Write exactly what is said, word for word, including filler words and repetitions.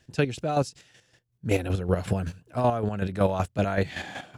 tell your spouse, man, it was a rough one. Oh, I wanted to go off, but I,